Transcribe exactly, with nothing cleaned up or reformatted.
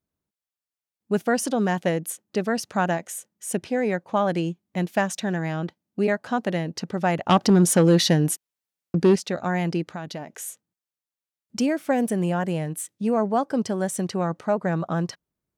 With versatile methods, diverse products, superior quality, and fast turnaround, we are confident to provide optimum solutions to boost your R and D projects. Dear friends in the audience, you are welcome to listen to our program on